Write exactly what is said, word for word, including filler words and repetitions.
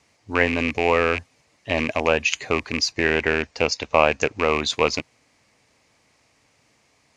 Raymond Boer, an alleged co-conspirator, testified that Rose wasn't